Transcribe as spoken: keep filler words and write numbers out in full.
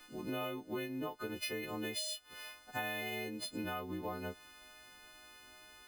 well, no, we're not going to cheat on this, and no, we won't have